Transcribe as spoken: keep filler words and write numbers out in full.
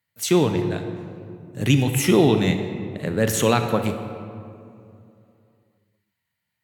la rimozione verso l'acqua che